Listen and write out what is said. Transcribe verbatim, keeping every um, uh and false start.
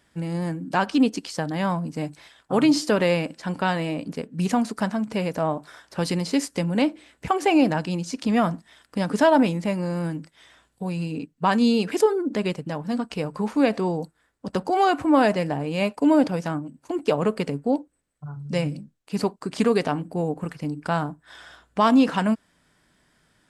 는 낙인이 찍히잖아요. 이제 어린 아, 시절에 잠깐의 이제 미성숙한 상태에서 저지른 실수 때문에 평생의 낙인이 찍히면 그냥 그 사람의 인생은 거의 많이 훼손되게 된다고 생각해요. 그 후에도 어떤 꿈을 품어야 될 나이에 꿈을 더 이상 품기 어렵게 되고, 아, 네, 계속 그 기록에 남고 그렇게 되니까 많이 가능